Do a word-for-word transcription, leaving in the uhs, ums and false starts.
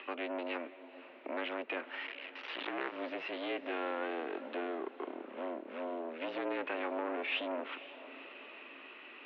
d'une manière majoritaire. Si jamais vous essayez de, de vous, vous visionner intérieurement le film